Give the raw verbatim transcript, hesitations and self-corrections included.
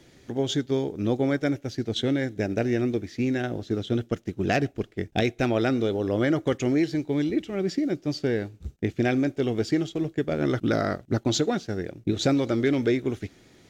A propósito, no cometan estas situaciones de andar llenando piscinas o situaciones particulares, porque ahí estamos hablando de por lo menos cuatro mil, cinco mil litros en la piscina. Entonces, eh, finalmente los vecinos son los que pagan las, la, las consecuencias, digamos. Y usando también un vehículo fiscal.